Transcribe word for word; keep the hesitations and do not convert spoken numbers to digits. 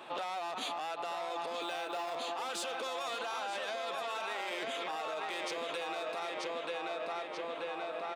হাতটা আদাও খুলে দাও আশক রায় পারে আর কিছু দিন থাক দেন থাক দেন থাক